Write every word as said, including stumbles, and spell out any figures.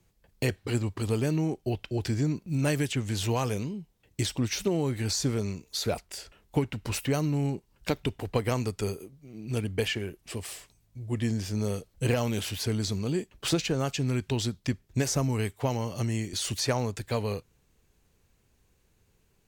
е предопределено от, от един най-вече визуален, изключително агресивен свят, който постоянно, както пропагандата, нали, беше в годините на реалния социализъм, нали, по същия начин, нали, този тип не само реклама, ами социална такава